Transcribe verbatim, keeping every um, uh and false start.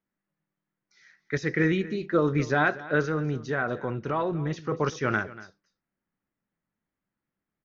Que s'acrediti que el visat és el mitjà de control més proporcionat.